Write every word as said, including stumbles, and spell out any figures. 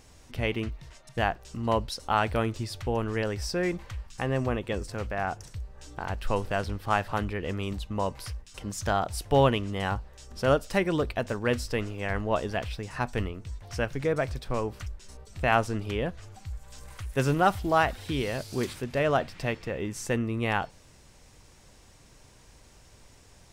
indicating that mobs are going to spawn really soon. And then when it gets to about uh, twelve thousand five hundred, it means mobs can start spawning now. So let's take a look at the redstone here and what is actually happening. So if we go back to twelve thousand here, there's enough light here which the daylight detector is sending out